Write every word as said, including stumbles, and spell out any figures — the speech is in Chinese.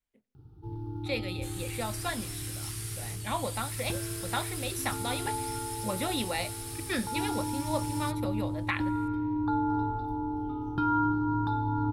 这个也也是要算进去的。对，然后我当时哎，我当时没想到，因为我就以为，嗯，因为我听说过乒乓球有的打的。